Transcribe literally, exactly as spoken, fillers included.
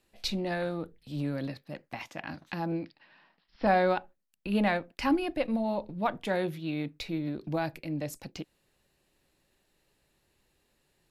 to know you a little bit better. Um, so, you know, tell me a bit more, what drove you to work in this particular